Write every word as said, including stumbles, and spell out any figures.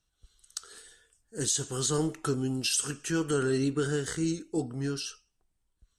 Elle se présente comme une structure de la librairie Ogmios.